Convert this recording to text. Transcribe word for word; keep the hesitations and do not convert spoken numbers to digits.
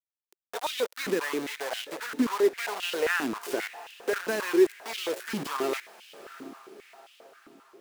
E voglio chiedere ai moderati, perché vorrei fare un'alleanza per dare respiro e ossigeno alla